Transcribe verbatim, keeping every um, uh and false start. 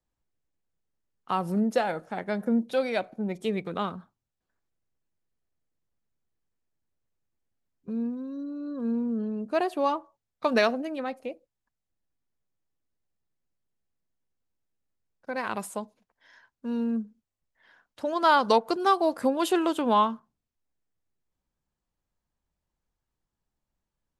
아, 문자 역할. 약간 금쪽이 같은 느낌이구나. 음, 음, 음. 그래, 좋아. 그럼 내가 선생님 할게. 그래, 알았어. 음, 동훈아, 너 끝나고 교무실로 좀 와.